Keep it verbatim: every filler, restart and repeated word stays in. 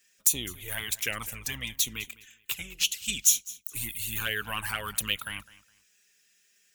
Two, he hires Jonathan Demme to make Caged Heat. He, he hired Ron Howard to make Ramp.